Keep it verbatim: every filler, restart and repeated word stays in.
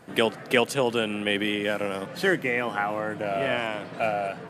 Gil, Gil Tilden, maybe, I don't know. Sure, Gail Howard. Uh, yeah. Uh,